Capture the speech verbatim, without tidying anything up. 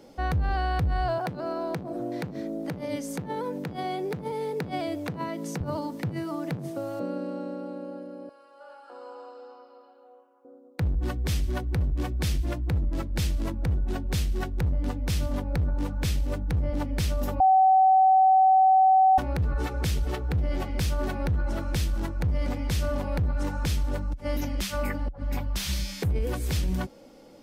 There's something in it that's so beautiful.